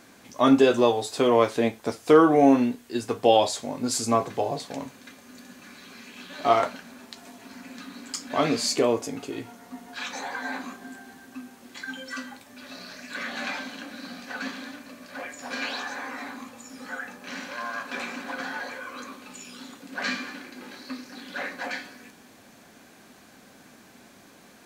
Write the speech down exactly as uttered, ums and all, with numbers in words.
undead levels total, I think. The third one is the boss one. This is not the boss one. Alright. Find the skeleton key.